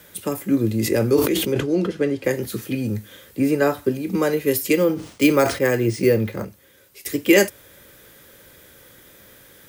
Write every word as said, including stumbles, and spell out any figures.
Das Paar Flügel, die es ermöglicht, mit hohen Geschwindigkeiten zu fliegen, die sie nach Belieben manifestieren und dematerialisieren kann. Sie trägt jeder